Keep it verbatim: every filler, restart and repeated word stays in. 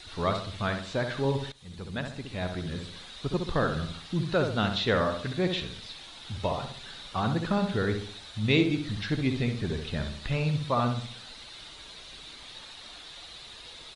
for us to find sexual and domestic happiness with a partner who does not share our convictions, but, on the contrary, may be contributing to the campaign funds